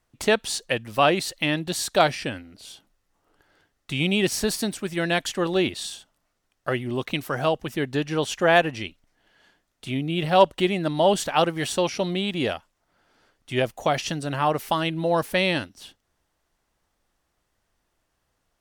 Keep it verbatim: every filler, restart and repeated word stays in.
Tips, advice, and discussions. Do you need assistance with your next release? Are you looking for help with your digital strategy? Do you need help getting the most out of your social media? Do you have questions on how to find more fans?